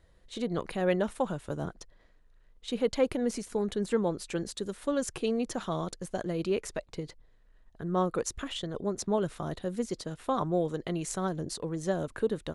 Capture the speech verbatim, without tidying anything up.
She did not care enough for her for that. She had taken Missus Thornton's remonstrance to the full as keenly to heart as that lady expected, and Margaret's passion at once mollified her visitor far more than any silence or reserve could have done.